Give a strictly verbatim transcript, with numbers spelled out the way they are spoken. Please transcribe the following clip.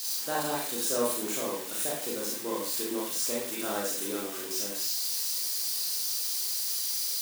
That act of self-control, effective as it was, did not escape the eyes of the young princess.